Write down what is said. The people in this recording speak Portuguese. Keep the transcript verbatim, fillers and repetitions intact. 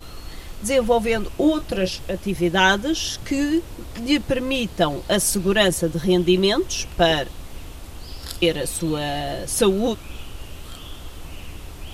desenvolvendo outras atividades que lhe permitam a segurança de rendimentos para ter a sua saúde